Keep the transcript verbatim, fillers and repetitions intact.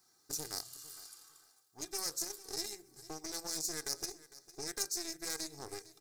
না বুঝতে পারছেন এই প্রবলেম হয়েছে এটাতে, তো এটা চেরি পেয়ারিং হবে।